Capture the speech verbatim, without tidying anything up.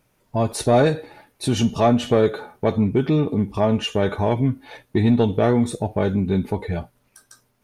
A zwei zwischen Braunschweig-Watenbüttel und Braunschweig Hafen behindern Bergungsarbeiten den Verkehr.